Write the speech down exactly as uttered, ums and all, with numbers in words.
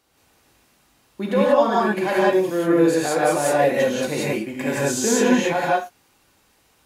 We don't, don't want to be cutting through this outside edge of tape, because as soon as you cut